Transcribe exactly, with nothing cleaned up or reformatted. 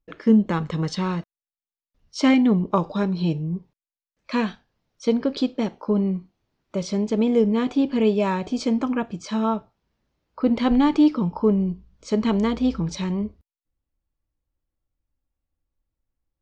เกิดขึ้นตามธรรมชาติชายหนุ่มออกความเห็นค่ะฉันก็คิดแบบคุณแต่ฉันจะไม่ลืมหน้าที่ภรรยาที่ฉันต้องรับผิดชอบคุณทำหน้าที่ของคุณฉันทำหน้าที่ของฉัน